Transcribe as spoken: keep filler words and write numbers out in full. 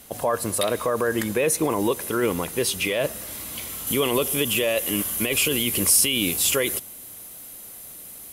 parts inside a carburetor, you basically want to look through them. Like this jet, you want to look through the jet and make sure that you can see straight